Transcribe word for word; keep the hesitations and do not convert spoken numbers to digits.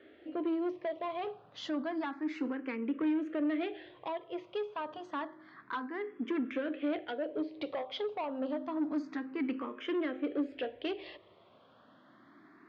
को भी यूज करना है, शुगर या फिर शुगर कैंडी को यूज करना है। और इसके साथ ही साथ अगर जो ड्रग है अगर उस डिकॉक्शन फॉर्म में है तो हम उस ड्रग के डिकॉक्शन या फिर उस ड्रग के